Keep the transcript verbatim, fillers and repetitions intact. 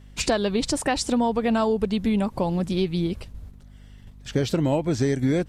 Stella, wie ist das gestern Abend genau über die Bühne gegangen, die Einweihung? Das ist gestern Abend sehr gut.